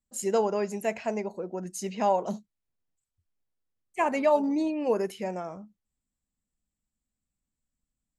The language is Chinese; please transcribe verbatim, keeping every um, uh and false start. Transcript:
急的我都已经在看那个回国的机票了，吓得要命，我的天呐！